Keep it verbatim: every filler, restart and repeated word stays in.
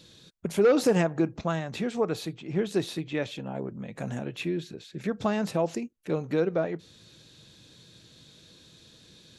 But for those that have good plans, here's what a here's the suggestion I would make on how to choose this. If your plan's healthy, feeling good about your